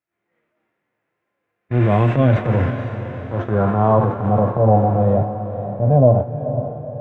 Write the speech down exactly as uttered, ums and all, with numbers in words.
Hyvä on taistelu. Tosiaan nämä autot numero kolmonen ja, ja nelonen.